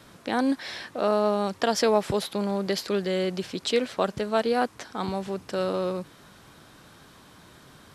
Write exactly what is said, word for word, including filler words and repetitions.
pe an. Traseul a fost unul destul de dificil, foarte variat. Am avut